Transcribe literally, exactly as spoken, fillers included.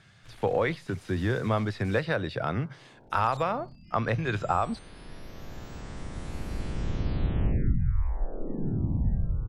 für euch sitze hier immer ein bisschen lächerlich an, aber am Ende des Abends